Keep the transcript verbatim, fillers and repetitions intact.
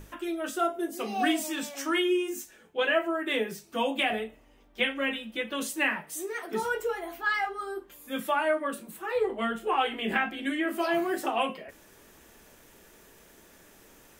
or something, some yeah. Reese's Trees, whatever it is, go get it. Get ready, get those snacks. Go enjoy the fireworks. The fireworks, fireworks? Wow, you mean Happy New Year fireworks? Oh, okay.